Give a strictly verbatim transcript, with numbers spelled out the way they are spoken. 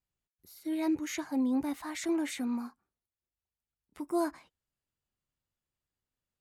虽然不是很明白发生了什么，不过